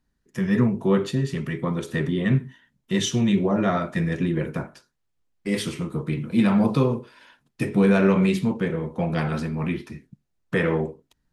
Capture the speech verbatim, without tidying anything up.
Tener un coche, siempre y cuando esté bien, es un igual a tener libertad. Eso es lo que opino. Y la moto te puede dar lo mismo, pero con ganas de morirte. Pero